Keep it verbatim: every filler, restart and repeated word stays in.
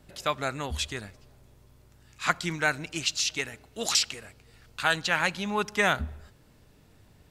Kitoblarni o'qish kerak. Hakimlarni eshitish kerak, o'qish kerak. Qancha hakim o'tgan?